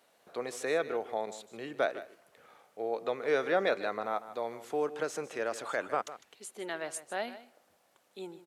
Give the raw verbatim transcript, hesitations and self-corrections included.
Tony Säbro och Hans Nyberg. Och de övriga medlemmarna, de får presentera sig själva. Kristina Westberg. In.